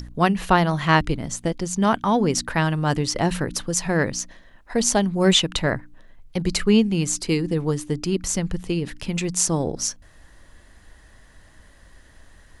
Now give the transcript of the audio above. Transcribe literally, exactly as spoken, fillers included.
One final happiness that does not always crown a mother's efforts was hers. Her son worshipped her, and between these two there was the deep sympathy of kindred souls.